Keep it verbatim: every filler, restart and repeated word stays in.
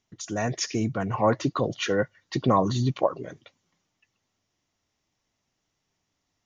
its Landscape and Horticulture Technology department.